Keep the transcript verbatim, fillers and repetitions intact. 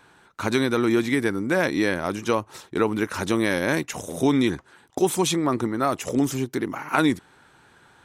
가정의 달로 이어지게 되는데, 예, 아주 저, 여러분들의 가정에 좋은 일, 꽃 소식만큼이나 좋은 소식들이 많이